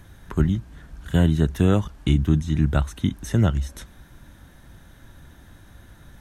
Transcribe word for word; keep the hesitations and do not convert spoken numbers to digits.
Poli, réalisateur, et Dodil Barski, scénariste.